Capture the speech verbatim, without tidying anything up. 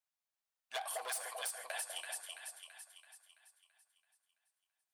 لا خلاص